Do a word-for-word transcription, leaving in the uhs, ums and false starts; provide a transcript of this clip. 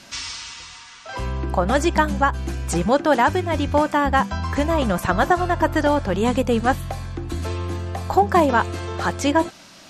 この時間は地元ラブなリポーターが区内のさまざまな活動を取り上げています。今回ははちがつ